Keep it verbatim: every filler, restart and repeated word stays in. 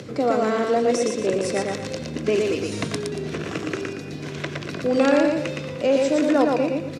que van a dar la resistencia del eje. Una vez hecho el bloque,